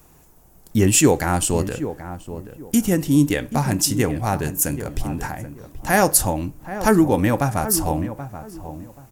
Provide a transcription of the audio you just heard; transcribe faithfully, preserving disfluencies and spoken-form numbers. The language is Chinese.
延续我刚刚说的，一天听一点包含起点文化的整个平台，它要从它如果没有办法从